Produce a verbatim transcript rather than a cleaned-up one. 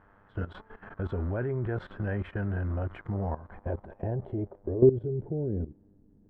as a wedding destination and much more at the Antique Rose Emporium.